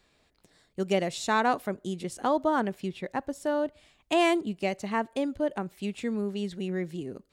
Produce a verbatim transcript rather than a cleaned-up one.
You'll get a shout out from Idris Elba on a future episode, and you get to have input on future movies we review.